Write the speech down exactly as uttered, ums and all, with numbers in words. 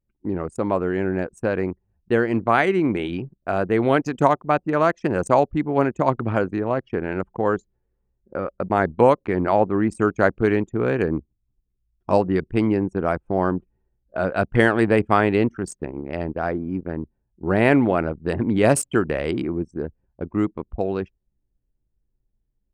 you know, some other internet setting. They're inviting me. Uh, they want to talk about the election. That's all people want to talk about is the election. And of course, uh, my book and all the research I put into it and all the opinions that I formed, uh, apparently they find interesting. And I even ran one of them yesterday. It was a, a group of Polish